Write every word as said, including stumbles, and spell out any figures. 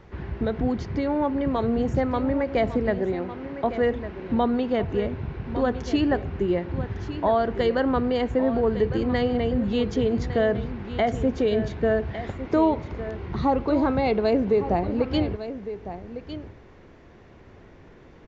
मैं पूछती हूँ अपनी मम्मी से, मम्मी मैं कैसी लग रही हूँ, और फिर मम्मी कहती है तू अच्छी लगती है। और कई बार मम्मी ऐसे भी बोल देती नहीं नहीं ये चेंज कर, ऐसे चेंज कर। तो हर कोई हमें एडवाइस देता है, लेकिन एडवाइस देता है लेकिन